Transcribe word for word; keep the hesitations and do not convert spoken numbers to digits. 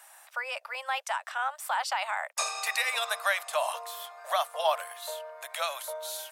Free at greenlight.com slash iHeart. Today on the Grave Talks, rough waters, the ghosts,